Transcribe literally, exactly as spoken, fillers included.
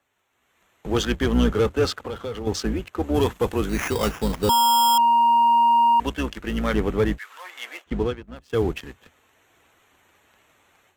Возле пивной «Гротеск» прохаживался Витька Буров по прозвищу Альфонс Д. Бутылки принимали во дворе пивной, и Витьке была видна вся очередь.